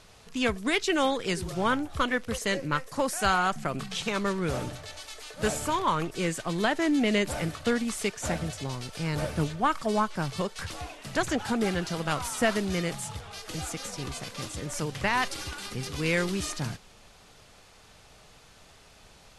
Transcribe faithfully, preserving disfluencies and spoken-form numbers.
The original is one hundred percent Makossa from Cameroon. The song is eleven minutes and thirty-six seconds long, and the Waka Waka hook doesn't come in until about seven minutes and sixteen seconds. And so that is where we start.